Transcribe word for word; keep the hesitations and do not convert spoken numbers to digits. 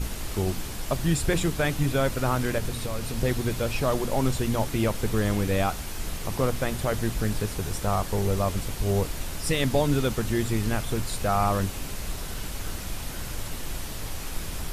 Cool. A few special thank yous though for the one hundred episodes, and people that the show would honestly not be off the ground without. I've got to thank Tofu Princess at the start for all their love and support. Sam Bonza, the producer, he's an absolute star, and